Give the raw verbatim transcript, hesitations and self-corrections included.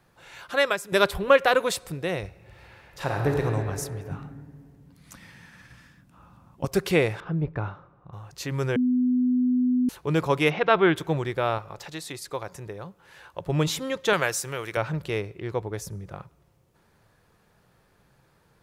하나님의 말씀 내가 정말 따르고 싶은데 잘 안 될 때가 너무 많습니다. 어떻게 합니까? 어, 질문을 오늘 거기에 해답을 조금 우리가 찾을 수 있을 것 같은데요. 어, 본문 십육 절 말씀을 우리가 함께 읽어보겠습니다.